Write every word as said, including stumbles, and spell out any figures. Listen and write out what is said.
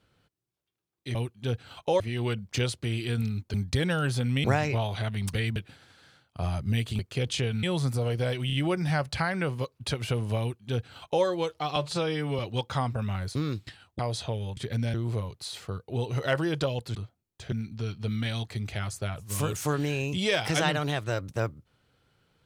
You know, or if you would just be in the dinners and meals right. while having baby, uh, making the kitchen meals and stuff like that, you wouldn't have time to vo- to, to vote. Or what? I'll tell you what. We'll compromise mm. household, and then two votes for well, every adult. To, to the the male can cast that vote for for me. Yeah, because I, I don't have the the.